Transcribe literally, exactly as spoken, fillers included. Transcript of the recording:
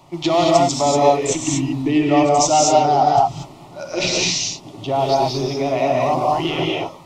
Johnson's about to get baited off the side of the map. Josh, this isn't going to end well for you.